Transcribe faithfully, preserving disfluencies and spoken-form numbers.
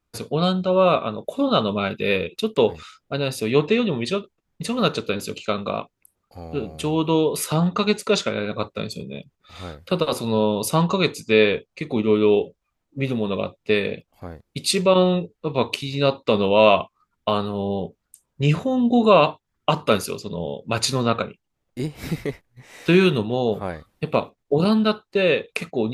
オランダは、あの、コロナの前で、ちょっと、はい。あれなんですよ、予定よりも短く、短くなっちゃったんですよ、期間が。あちょうあ、どさんかげつくらいしかやれなかったんですよね。はい。ただ、そのさんかげつで結構いろいろ見るものがあって、はい。一番やっぱ気になったのは、あの、日本語があったんですよ、その街の中に。え というのも、はい。やっぱオランダって結構